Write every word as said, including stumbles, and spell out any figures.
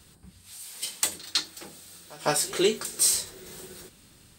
has clicked.